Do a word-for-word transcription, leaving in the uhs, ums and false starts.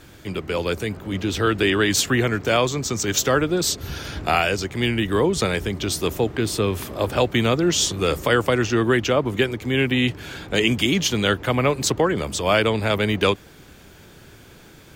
to build. I think we just heard they raised three hundred thousand dollars since they've started this. Uh, as the community grows, and I think just the focus of, of helping others, the firefighters do a great job of getting the community uh, engaged, and they're coming out and supporting them. So I don't have any doubt.